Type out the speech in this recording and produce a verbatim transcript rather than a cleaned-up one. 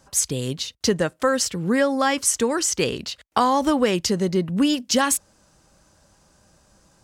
stage to the first real-life store stage, all the way to the did we just